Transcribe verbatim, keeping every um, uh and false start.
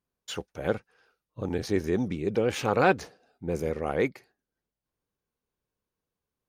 Swper, ond wnes i ddim byd o siarad, meddai'r wraig.